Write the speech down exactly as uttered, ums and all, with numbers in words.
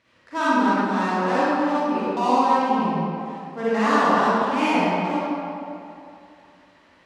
Come, my child, I will help you all I can, for now I can help you.